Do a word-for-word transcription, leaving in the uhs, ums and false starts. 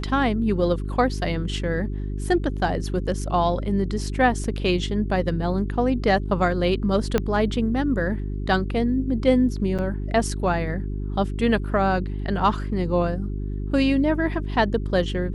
time, you will, of course, I am sure, sympathize with us all in the distress occasioned by the melancholy death of our late most obliging member, Duncan Dinsmuir, Esquire, of Dunacrog and Auchnagoil, who you never have had the pleasure of